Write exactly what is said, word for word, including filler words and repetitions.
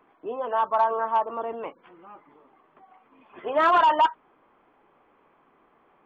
Ninya na baranga hada marenne. Ina waralla